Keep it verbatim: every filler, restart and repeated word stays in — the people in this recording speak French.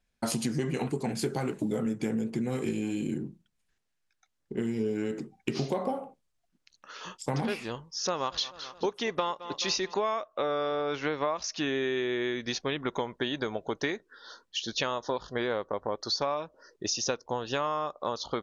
Si tu veux bien, on peut commencer par le programme dès maintenant et, euh, et pourquoi pas? Ça Très marche? bien, ça marche. Ok, ben, tu sais quoi? Euh, je vais voir ce qui est disponible comme pays de mon côté. Je te tiens informé euh, par rapport à tout ça. Et si ça te convient, on se